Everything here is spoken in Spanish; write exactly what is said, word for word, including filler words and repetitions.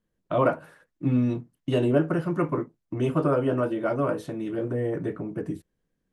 Ahora, mm, y a nivel, por ejemplo, por, mi hijo todavía no ha llegado a ese nivel de, de competición.